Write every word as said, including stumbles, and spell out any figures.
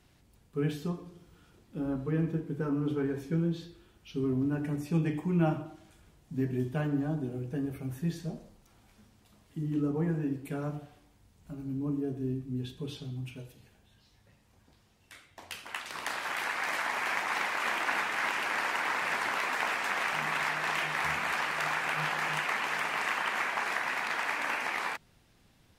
Por esto uh, voy a interpretar unas variaciones sobre una canción de cuna de Bretaña, de la Bretaña francesa, y la voy a dedicar a la memoria de mi esposa Montserrat Figueras.